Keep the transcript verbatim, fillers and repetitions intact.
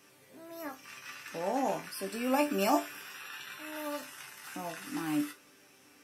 Milk. Oh, so do you like milk? Milk. Oh my